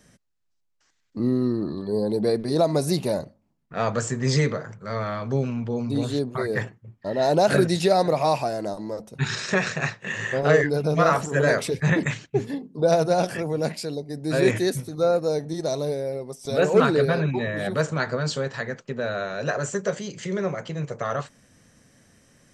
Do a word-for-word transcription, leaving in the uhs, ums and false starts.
امم يعني بي- بيلعب مزيكا يعني. اه بس دي جي بقى، لا بوم بوم دي بوم جي بلاير. حركة. انا انا اخري دي جي عمرو حاحه يعني عامه. ايوه فاهم؟ ده ده ده ملعب اخره في سلام. الاكشن. ده ده اخره في الاكشن، لكن دي جي ايوه. تيست ده ده جديد عليا، بس يعني بسمع قول لي كمان يعني ممكن ان نشوف. بسمع كمان شويه حاجات كده. لا بس انت في في منهم اكيد انت تعرف.